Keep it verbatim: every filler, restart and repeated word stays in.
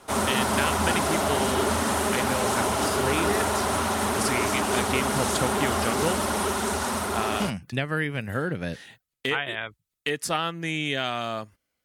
and not many people I know have played it. It's a, a game called Tokyo Jungle. Uh, hmm, never even heard of it. it I have. It's on the uh,